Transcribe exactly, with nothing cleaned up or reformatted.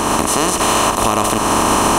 quite often